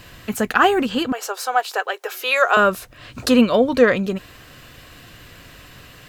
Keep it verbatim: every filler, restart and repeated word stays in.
It's like, I already hate myself so much that, like, the fear of getting older and getting